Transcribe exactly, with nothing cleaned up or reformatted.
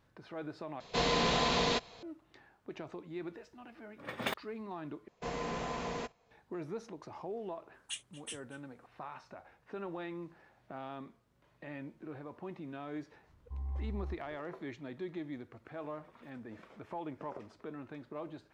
to throw this on, I which I thought, yeah, but that's not a very streamlined. Whereas this looks a whole lot more aerodynamic, faster, thinner wing, um, and it'll have a pointy nose. Even with the A R F version, they do give you the propeller and the, the folding prop and spinner and things, but I'll just